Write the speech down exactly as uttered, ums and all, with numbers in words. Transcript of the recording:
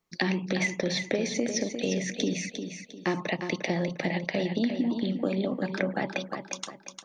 Al estos peces o esquís ha practicado paracaidismo y vuelo acrobático.